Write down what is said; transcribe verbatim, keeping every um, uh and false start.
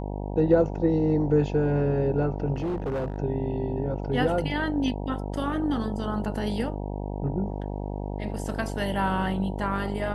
E gli altri invece, le altre gite, gli altri, gli altri Gli altri viaggi? anni, il quarto anno non sono andata io, Mhm. e in questo caso era in Italia.